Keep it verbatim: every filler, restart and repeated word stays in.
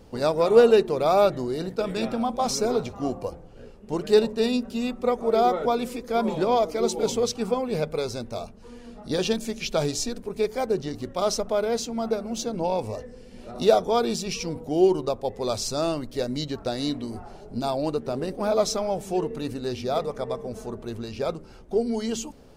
E agora o eleitorado, ele também tem uma parcela de culpa, porque ele tem que procurar qualificar melhor aquelas pessoas que vão lhe representar. E a gente fica estarrecido porque cada dia que passa aparece uma denúncia nova. E agora existe um coro da população e que a mídia está indo na onda também com relação ao foro privilegiado, acabar com o foro privilegiado, como isso